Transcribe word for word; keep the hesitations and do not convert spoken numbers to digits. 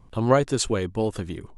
Come right this way, both of you.